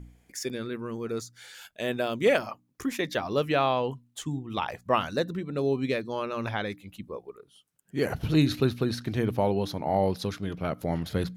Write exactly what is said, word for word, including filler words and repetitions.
sitting in the living room with us. And um, yeah, appreciate y'all. Love y'all to life. Brian, let the people know what we got going on and how they can keep up with us. Yeah, please, please, please continue to follow us on all social media platforms, Facebook,